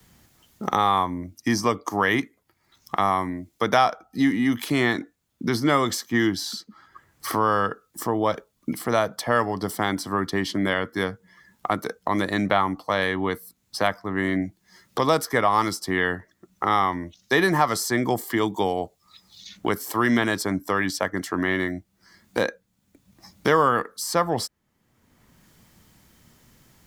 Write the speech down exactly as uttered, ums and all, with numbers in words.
Um, he's looked great. Um, but that you you can't. There's no excuse for for what for that terrible defensive rotation there at the, at the on the inbound play with Zach LaVine. But let's get honest here. Um, they didn't have a single field goal with three minutes and thirty seconds remaining. That there were several